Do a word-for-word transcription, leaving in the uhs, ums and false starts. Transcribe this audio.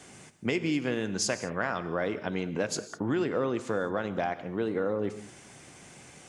maybe even in the second round, right? I mean, that's really early for a running back and really early